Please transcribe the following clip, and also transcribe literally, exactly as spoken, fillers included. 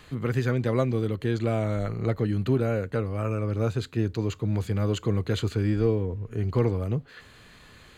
Precisamente hablando de lo que es la, la coyuntura, claro, ahora la verdad es que todos conmocionados con lo que ha sucedido en Córdoba, ¿no?